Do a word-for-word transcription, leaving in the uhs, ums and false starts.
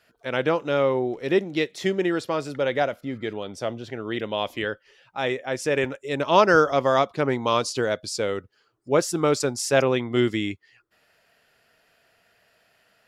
And I don't know, it didn't get too many responses, but I got a few good ones. So I'm just going to read them off here. I, I said, in, in honor of our upcoming monster episode, what's the most unsettling movie